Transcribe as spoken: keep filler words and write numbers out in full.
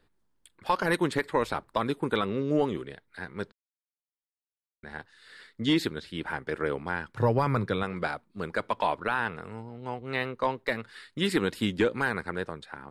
เพราะการที่คุณเช็คโทรศัพท์ตอนที่คุณกำลังง่วงอยู่เนี่ยนะฮะเมื่อนะฮะยี่สิบนาทีผ่านไปเร็วมากเพราะว่ามันกำลังแบบเหมือนกับประกอบร่างงองแงงกองแกงยี่สิบนาทีเยอะมากนะครับในตอนเช้า